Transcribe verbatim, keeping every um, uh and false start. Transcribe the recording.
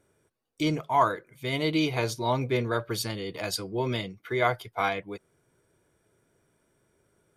In art, vanity has long been represented as a woman preoccupied with